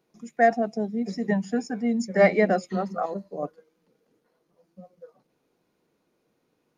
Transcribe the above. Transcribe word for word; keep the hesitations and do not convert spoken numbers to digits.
Gesperrt hatte, rief sie den Schlüsseldienst, der ihr das Schloss aufbohrte.